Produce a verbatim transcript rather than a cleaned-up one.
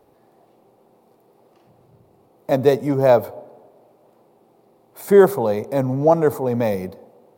and that you have fearfully and wonderfully made